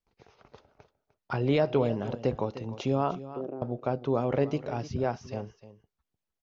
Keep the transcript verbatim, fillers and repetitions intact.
Aliatuen arteko tentsioa gerra bukatu aurretik hasia zen.